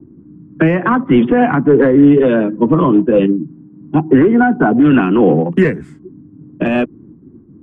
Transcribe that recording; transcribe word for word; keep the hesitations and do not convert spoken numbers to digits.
Uh, active, sir, at the uh, uh, regional tribunal, no. Yes. Uh,